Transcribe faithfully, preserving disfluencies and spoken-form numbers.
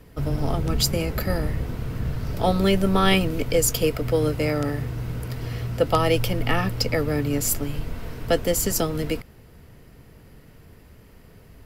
level on which they occur. Only the mind is capable of error. The body can act erroneously, but this is only because